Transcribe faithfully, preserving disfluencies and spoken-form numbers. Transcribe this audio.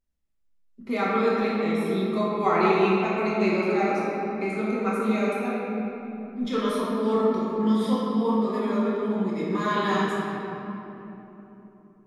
que hablo de treinta y cinco, cuarenta, cuarenta y dos grados, es lo que más ha llegado a estar. Yo no soporto, no soporto, de verdad me pongo muy de malas.